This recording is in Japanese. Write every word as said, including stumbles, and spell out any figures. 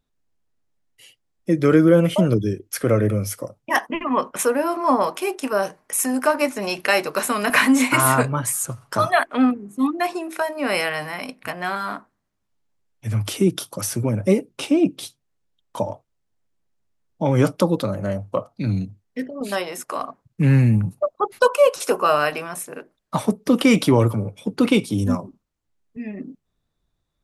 え、どれぐらいの頻度で作られるんですか？いや、でも、それはもう、ケーキは数ヶ月に一回とか、そんな感じです。ああー、まあ、そっか。そんな、うん、そんな頻繁にはやらないかな。え、でもケーキか、すごいな。え、ケーキか。あ、やったことないな、やっぱ。うん。え、どうないですか？うん。ホットケーキとかはあります？あ、ホットケーキはあるかも。ホットケーキいいな。うん。うん。